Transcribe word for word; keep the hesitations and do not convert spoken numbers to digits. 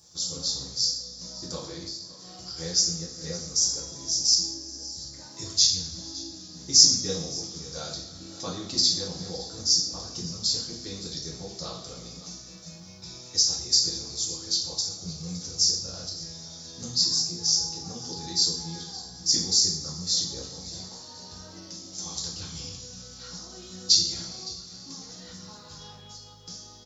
os corações, e talvez restem eternas cicatrizes. Eu te amo. E se me der uma oportunidade, farei o que estiver ao meu alcance para que não se arrependa de ter voltado para mim. Estarei esperando sua resposta com muita ansiedade. Não se esqueça que não poderei sorrir se você não estiver comigo. Volta para mim. Te amo.